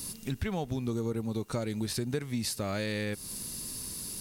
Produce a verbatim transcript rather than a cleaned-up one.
Il primo punto che vorremmo toccare in questa intervista è